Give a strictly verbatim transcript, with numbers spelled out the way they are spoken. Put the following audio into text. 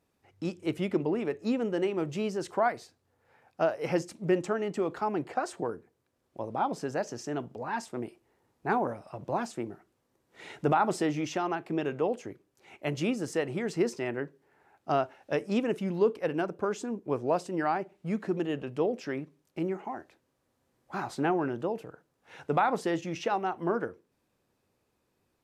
if you can believe it, even the name of Jesus Christ uh, has been turned into a common cuss word. Well, the Bible says that's a sin of blasphemy. Now we're a, a blasphemer. The Bible says you shall not commit adultery. And Jesus said, here's his standard. Uh, uh, even if you look at another person with lust in your eye, you committed adultery in your heart. Wow, so now we're an adulterer. The Bible says you shall not murder.